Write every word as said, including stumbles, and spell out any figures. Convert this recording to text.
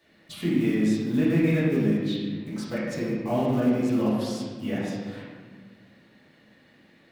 Two years living in a village, expecting old ladies' lofts, yes.